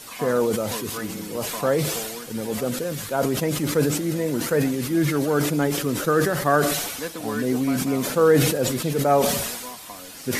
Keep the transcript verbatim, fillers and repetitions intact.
share with us this evening. Let's pray, and then we'll jump in. God, we thank you for this evening. We pray that you'd use your word tonight to encourage our hearts. And may we be encouraged as we think about the